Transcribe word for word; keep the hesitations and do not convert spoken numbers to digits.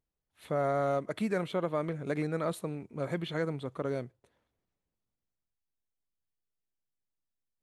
فاكيد انا مش هعرف اعملها لاجل ان انا اصلا ما بحبش الحاجات المسكره جامد.